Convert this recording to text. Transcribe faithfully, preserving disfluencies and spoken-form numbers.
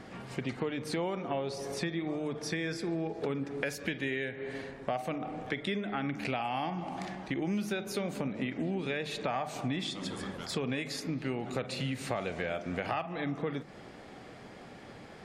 Für die Koalition aus C D U, C S U und S P D war von Beginn an klar, die Umsetzung von E U-Recht darf nicht zur nächsten Bürokratiefalle werden. Wir haben im Koalitions